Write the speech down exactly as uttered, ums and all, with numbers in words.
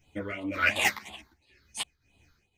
around that.